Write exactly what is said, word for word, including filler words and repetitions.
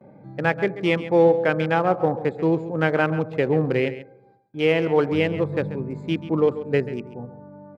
En aquel tiempo caminaba con Jesús una gran muchedumbre, y él, volviéndose a sus discípulos, les dijo: